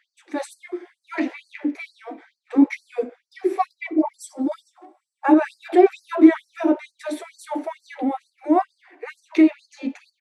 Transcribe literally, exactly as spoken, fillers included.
situation yo je vais yon te yon. Donc une fois que moi ils sont moi ah bah yo donc il y a bien il y aura bien de toute façon les enfants qui auront avec moi là il y a dit